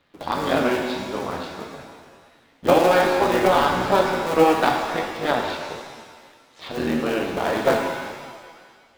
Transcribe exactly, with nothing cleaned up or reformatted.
광야를 진동하시거든 여호와의 소리가 암사슴으로 납득케 하시고 살림을 맑아지고